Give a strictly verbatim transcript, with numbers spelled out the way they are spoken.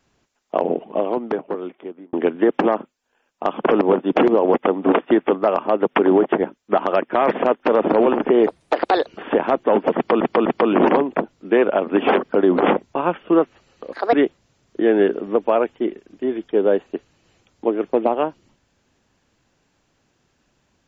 او هغه هم به خوړل کېدی مګر دې پلا خپل وظیفې او وطن دوستي تر دغه حد پورې وچه د هغه کار سات رسول کې صحت او خپل خپل خپل ژوند ډېر ارزښت ورکړی و. په هر صورت خبرې یعنې لپاره کې ډېرې کېدای شي مګر په دغه